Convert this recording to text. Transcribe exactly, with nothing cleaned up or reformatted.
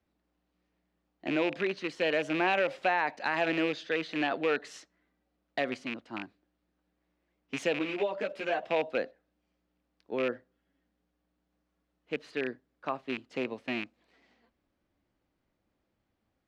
And the old preacher said, as a matter of fact, I have an illustration that works every single time. He said, when you walk up to that pulpit or hipster coffee table thing,